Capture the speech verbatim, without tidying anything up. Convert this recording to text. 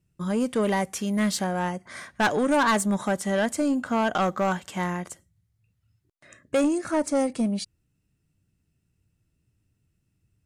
های دولتی نشود و او را از مخاطرات این کار آگاه کرد. به این خاطر که می